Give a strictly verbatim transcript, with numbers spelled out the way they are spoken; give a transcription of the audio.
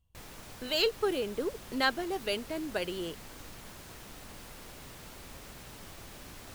వేల్పుఱేఁడు నబల వెంటఁబడియె.